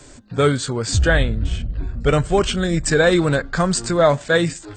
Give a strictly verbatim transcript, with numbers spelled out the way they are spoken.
those who are strange. But unfortunately today, when it comes to our faith,